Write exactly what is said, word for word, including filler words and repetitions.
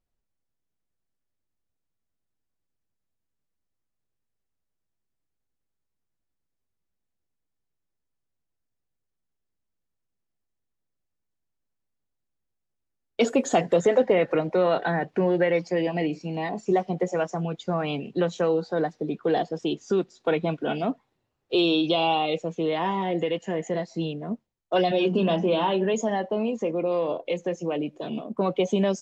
Es que exacto, siento que de pronto uh, tu derecho, yo medicina, sí la gente se basa mucho en los shows o las películas, así, Suits, por ejemplo, ¿no? Y ya es así de, ah, el derecho de ser así, ¿no? O la medicina, así de, ah, Grey's Anatomy, seguro esto es igualito, ¿no? Como que sí nos